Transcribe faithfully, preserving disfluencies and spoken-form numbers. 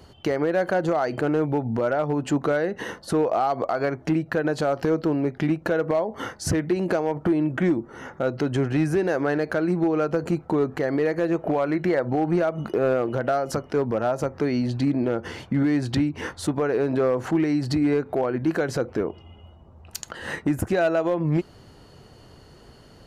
Camera का जो icon है वो बड़ा हो चुका है। सो आप अगर क्लिक करना चाहते हो तो उनमें क्लिक कर पाओ। सेटिंग कम अप टू इंक्रीव, तो जो रीज़न है मैंने कल ही बोला था कि कैमरा का जो क्वालिटी है वो भी आप घटा सकते हो, बढ़ा सकते हो, H D, U H D, super जो फुल एच डी क्वालिटी कर सकते हो। इसके अलावा